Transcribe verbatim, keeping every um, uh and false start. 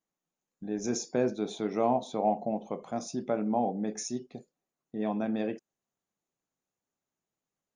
Les espèces de ce genre se rencontrent principalement au Mexique et en Amérique centrale.